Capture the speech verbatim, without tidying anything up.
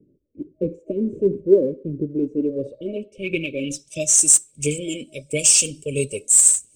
Extensive work and publicity was undertaken against fascist German aggression politics.